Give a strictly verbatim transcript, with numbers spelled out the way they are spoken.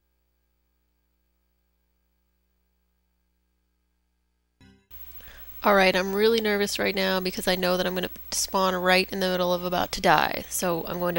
Alright, I'm really nervous right now because I know that I'm going to spawn right in the middle of about to die. So I'm going to